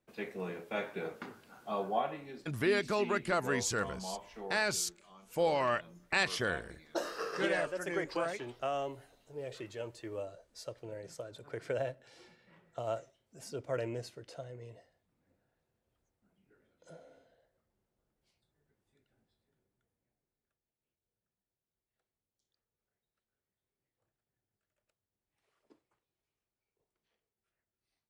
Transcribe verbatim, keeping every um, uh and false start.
particularly effective. Uh, why do you use Vehicle Recovery Service? Ask for Asher. Good yeah, that's a great question. Um, let me actually jump to uh, supplementary slides real quick for that. Uh, this is a part I missed for timing. Uh,